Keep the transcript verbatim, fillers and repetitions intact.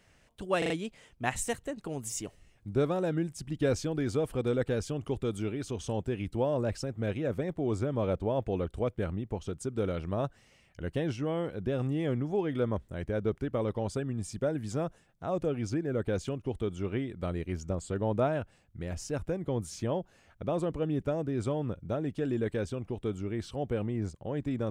octroyé, mais à certaines conditions. Devant la multiplication des offres de location de courte durée sur son territoire, Lac-Sainte-Marie avait imposé un moratoire pour l'octroi de permis pour ce type de logement. Le quinze juin dernier, un nouveau règlement a été adopté par le conseil municipal visant à autoriser les locations de courte durée dans les résidences secondaires, mais à certaines conditions. Dans un premier temps, des zones dans lesquelles les locations de courte durée seront permises ont été identifiées